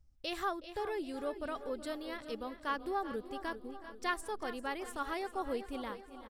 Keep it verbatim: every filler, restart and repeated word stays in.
ଏହା ଉତ୍ତର ୟୁରୋପର ଓଜନିଆ ଏବଂ କାଦୁଆ ମୃତ୍ତିକାକୁ ଚାଷ କରିବାରେ ସହାୟକ ହୋଇଥିଲା ।